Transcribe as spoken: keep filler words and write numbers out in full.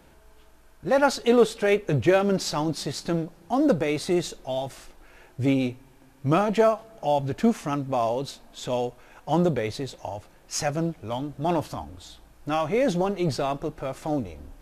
Let us illustrate the German sound system on the basis of the merger of the two front vowels, so on the basis of seven long monophthongs. Now here's one example per phoneme.